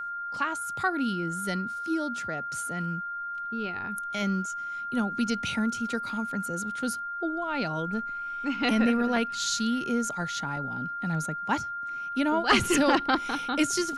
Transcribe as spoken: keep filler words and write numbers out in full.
class parties and field trips and yeah. And, you know, we did parent-teacher conferences, which was wild. And they were like, she is our shy one. And I was like, what? You know, so it's just